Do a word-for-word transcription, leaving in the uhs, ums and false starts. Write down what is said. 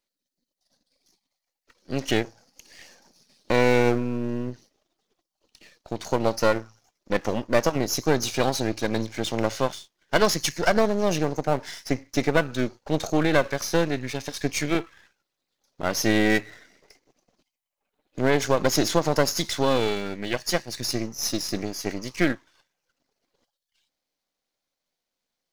Ok. Euh, Contrôle mental. Mais pour... Mais attends, mais c'est quoi la différence avec la manipulation de la force? Ah non, c'est que tu peux... Ah non, non, non, je viens de comprendre. C'est que t'es capable de contrôler la personne et de lui faire faire ce que tu veux. Bah, c'est... Ouais, je vois. Bah, c'est soit fantastique, soit euh, meilleur tiers, parce que c'est c'est c'est c'est ridicule.